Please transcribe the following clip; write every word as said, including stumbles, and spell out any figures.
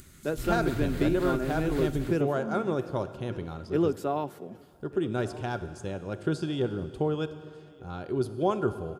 That sun has been beating on it. I've never camping before. I, I don't know like to call it camping, honestly. It looks awful. They're pretty nice cabins. They had electricity, you had your own toilet. Uh, it was wonderful.